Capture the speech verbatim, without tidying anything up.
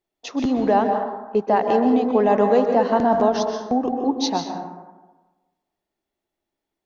txuri ura eta ehuneko laurogeita hamabost ur hutsa.